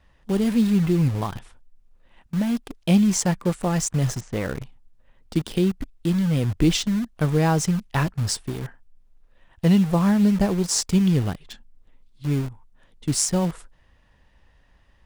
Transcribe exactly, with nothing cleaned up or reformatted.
Whatever you do in life, make any sacrifice necessary to keep in an ambition-arousing atmosphere, an environment that will stimulate you to self